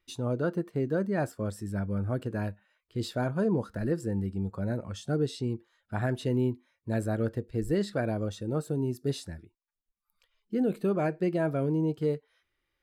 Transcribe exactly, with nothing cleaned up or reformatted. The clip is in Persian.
پیشنهادات تعدادی از فارسی زبان‌ها که در کشورهای مختلف زندگی می‌کنن آشنا بشیم و همچنین نظرات پزشک و روانشناس رو نیز بشنویم. یه نکته رو باید بگم و اون اینه که